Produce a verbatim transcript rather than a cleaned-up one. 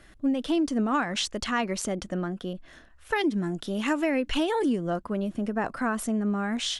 When they came to the marsh, the tiger said to the monkey, "Friend monkey, how very pale you look when you think about crossing the marsh."